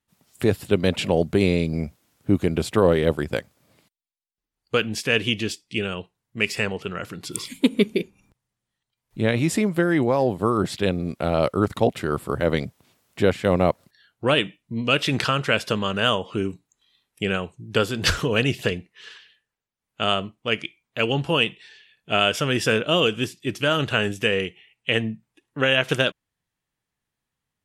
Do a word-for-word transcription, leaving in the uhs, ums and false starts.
fifth dimensional being who can destroy everything. But instead he just, you know, makes Hamilton references. Yeah, he seemed very well versed in uh, Earth culture for having just shown up. Right. Much in contrast to Mon-El, who, you know, doesn't know anything. Um, like at one point, uh, somebody said, oh, this, it's Valentine's Day. And right after that,